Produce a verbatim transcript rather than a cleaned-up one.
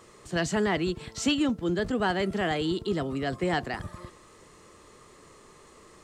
l'escenari sigui un punt de trobada entre la I i la U I del teatre.